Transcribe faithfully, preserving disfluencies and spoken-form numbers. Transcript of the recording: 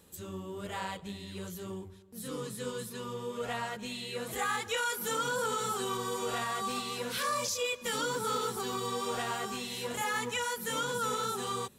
Zoo Radio Zoo, Zoo Zoo Zoo Radio, Radio Zoo Radio, Hashi Zoo Radio, Radio Zoo.